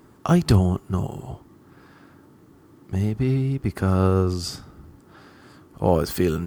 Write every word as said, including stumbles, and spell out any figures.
I don't know. Maybe because... Oh, I was feeling